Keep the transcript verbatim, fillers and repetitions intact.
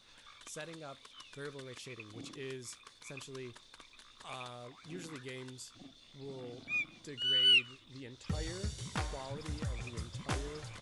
setting up variable rate shading, which is essentially uh, usually games will degrade the entire quality of the entire